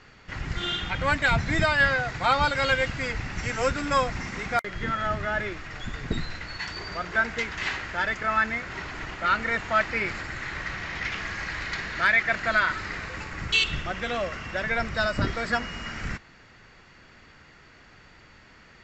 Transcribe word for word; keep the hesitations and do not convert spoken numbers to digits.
అటువంటి అభ్యుదయ భావాలు గల వ్యక్తి ఈ రోజుల్లో ఇక జగజీవనరావు గారి వర్ధంతి కార్యక్రమాన్ని కాంగ్రెస్ పార్టీ కార్యకర్తల మధ్యలో జరగడం చాలా సంతోషం.